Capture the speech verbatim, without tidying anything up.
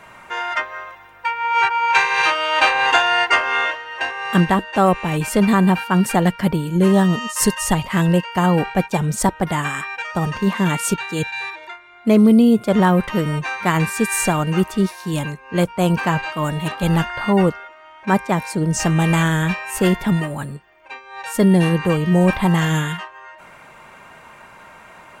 อันดับต่อไปเส้นทางรับฟังสารคดีเรื่องสุดสายทางเลขเก้าประจำสัปดาห์ตอนที่ห้าสิบเจ็ดในมื้อนี้จะเล่าถึงการซิดสอนวิธีเขียนและแต่งกาบกรให้แก่นักโทษมาจากศูนย์สัมมนาเซทมวนเสนอโดยโมทนา